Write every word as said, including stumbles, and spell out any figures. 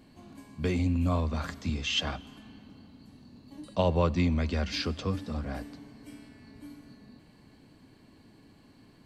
به این ناوقتی شب آبادی مگر شتر دارد؟